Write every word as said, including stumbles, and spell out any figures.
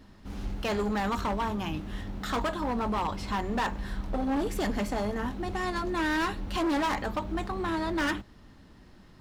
แกรู้ไหมว่าเขาว่าไงเขาก็โทรมาบอกฉันแบบโอ้ยเสียงใสๆเลยนะไม่ได้แล้วนะแค่นี้แหละแล้วก็ไม่ต้องมาแล้วนะ